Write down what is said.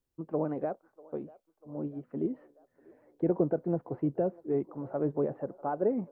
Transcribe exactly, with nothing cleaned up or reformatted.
No te lo voy a negar, estoy muy feliz. Quiero contarte unas cositas. Eh, como sabes, voy a ser padre.